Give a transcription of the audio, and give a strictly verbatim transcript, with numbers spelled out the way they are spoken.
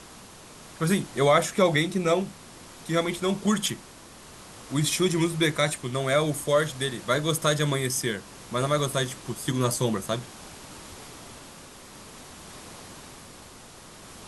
Tipo assim, eu acho que alguém que não, que realmente não curte o estilo de música do B K, tipo, não é o forte dele, vai gostar de Amanhecer, mas não vai gostar de, tipo, Sigo na Sombra, sabe?